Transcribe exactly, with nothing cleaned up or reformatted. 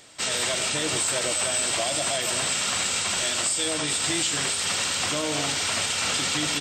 And they got a table set up down there by the hydrant. And the sale of these t-shirts go to people